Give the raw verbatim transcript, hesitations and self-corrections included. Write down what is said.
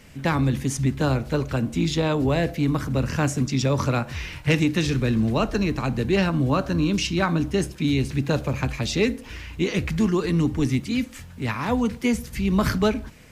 تعمل في سبيطار تلقى نتيجة وفي مخبر خاص نتيجة أخرى. هذه تجربة المواطن يتعدى بها، مواطن يمشي يعمل تيست في سبيطار فرحات حشاد يأكدوا له أنه بوزيتيف، يعاود تيست في مخبر